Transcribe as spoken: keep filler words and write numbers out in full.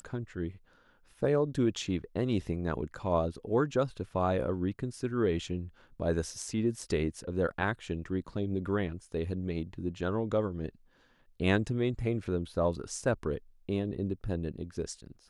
country failed to achieve anything that would cause or justify a reconsideration by the seceded states of their action to reclaim the grants they had made to the general government and to maintain for themselves a separate and independent existence.